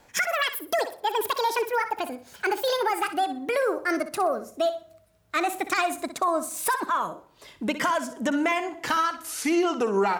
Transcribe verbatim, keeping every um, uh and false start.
How do the rats do it? There's been speculation throughout the prison, and the feeling was that they blew on the toes. They anesthetized the toes somehow, because the men can't feel the rat.